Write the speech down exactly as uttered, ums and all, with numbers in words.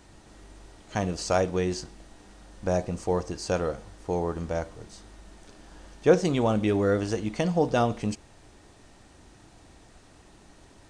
kind of sideways, back and forth, et cetera, forward and backwards. The other thing you want to be aware of is that you can hold down control